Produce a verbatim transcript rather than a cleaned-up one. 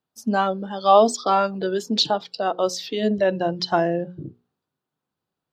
nahmen herausragende Wissenschaftler aus vielen Ländern teil.